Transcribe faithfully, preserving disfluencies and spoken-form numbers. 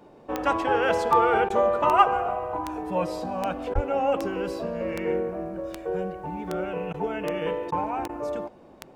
Duchess were to come for such an artisan, and even when it dies to